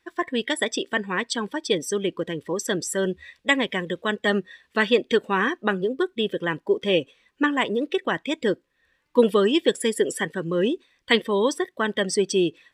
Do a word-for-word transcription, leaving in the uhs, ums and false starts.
phát huy các giá trị văn hóa trong phát triển du lịch của thành phố Sầm Sơn đang ngày càng được quan tâm và hiện thực hóa bằng những bước đi việc làm cụ thể, mang lại những kết quả thiết thực. Cùng với việc xây dựng sản phẩm mới, thành phố rất quan tâm duy trì